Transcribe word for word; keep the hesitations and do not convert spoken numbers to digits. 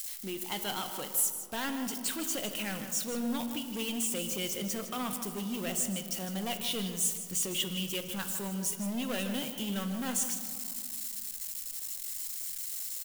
Move ever upwards. Banned Twitter accounts will not be reinstated until after the U S midterm elections. The social media platform's new owner, Elon Musk,